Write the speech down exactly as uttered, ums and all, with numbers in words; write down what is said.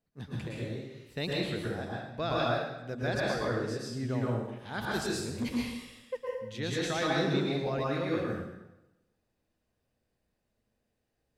Okay. Thank, Thank you for that. that. But, but the, the best, best part is, is you don't, don't have to sue. Just, Just try living a body deodorant.